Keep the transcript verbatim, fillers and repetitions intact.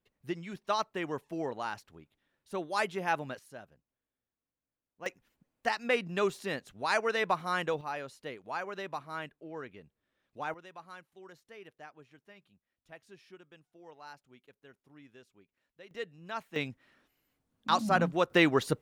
than you thought they were four last week. So why'd you have them at seven? Like, that made no sense. Why were they behind Ohio State? Why were they behind Oregon? Why were they behind Florida State if that was your thinking? Texas should have been four last week if they're three this week. They did nothing outside of what they were supposed